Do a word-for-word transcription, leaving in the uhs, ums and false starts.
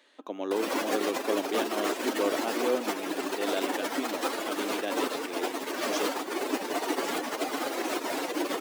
como lo último de los colombianos Víctor Arión y del alicantino Javi Miralles, que no sé.